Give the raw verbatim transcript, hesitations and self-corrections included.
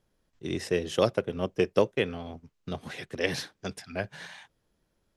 Y dice: "Yo hasta que no te toque no no voy a creer", ¿me entendés?